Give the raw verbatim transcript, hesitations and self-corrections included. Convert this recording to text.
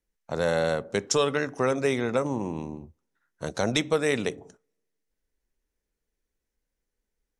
அதை பெற்றோர்கள் குழந்தைகளிடம் கண்டிப்பதே இல்லை.